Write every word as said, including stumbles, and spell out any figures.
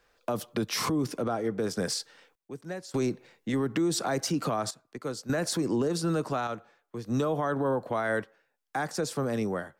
of the truth about your business. With NetSuite, you reduce I T costs because NetSuite lives in the cloud with no hardware required, access from anywhere.